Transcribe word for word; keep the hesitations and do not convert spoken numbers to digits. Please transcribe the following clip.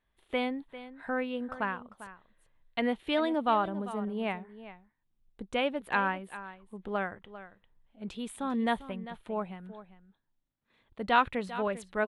thin, hurrying clouds, and the feeling of autumn was in the air. But David's eyes were blurred, and he saw nothing before him. The doctor's voice broke